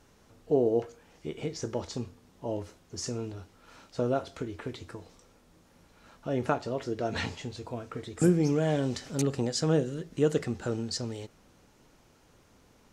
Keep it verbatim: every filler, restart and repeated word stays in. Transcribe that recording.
or it hits the bottom of the cylinder. So that's pretty critical. In fact, a lot of the dimensions are quite critical. Moving around and looking at some of the other components on the